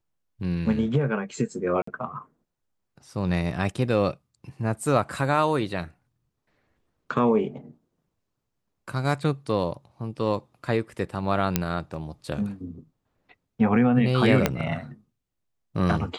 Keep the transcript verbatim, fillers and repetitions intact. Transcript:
うまあ、賑ん。やかな季節ではあるか。そうね。あ、けど、夏は蚊が多いじゃん。顔いい。蚊がちょっと、ほんと、痒くてたまらんなと思っちゃう。うん。いや、俺はね、かゆそれ嫌だいね。な。うあの、ん。